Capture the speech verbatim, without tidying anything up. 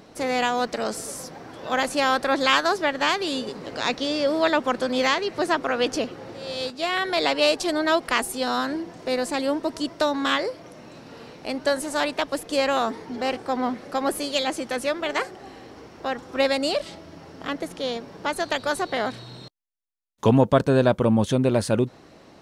Acceder a otros, ahora sí a otros lados, ¿verdad? Y aquí hubo la oportunidad y pues aproveché. Eh, ya me la había hecho en una ocasión, pero salió un poquito mal. Entonces ahorita pues quiero ver cómo, cómo sigue la situación, ¿verdad? Por prevenir antes que pase otra cosa peor. Como parte de la promoción de la salud